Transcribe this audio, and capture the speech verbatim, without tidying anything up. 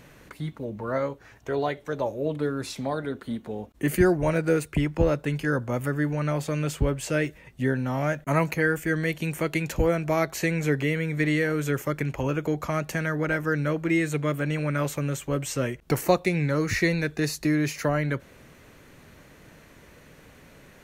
people, bro. They're like for the older, smarter people. If you're one of those people that think you're above everyone else on this website, you're not. I don't care if you're making fucking toy unboxings or gaming videos or fucking political content or whatever. Nobody is above anyone else on this website. The fucking notion that this dude is trying to